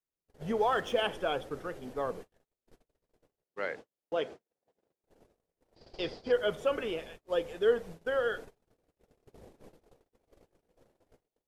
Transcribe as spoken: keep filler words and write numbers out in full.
you are chastised for drinking garbage. Right. Like, if if somebody, like, there, there,